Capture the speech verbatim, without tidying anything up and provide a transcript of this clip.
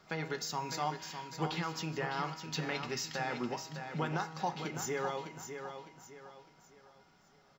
Favorite songs on. We're counting down to make this fair. When that clock hits zero,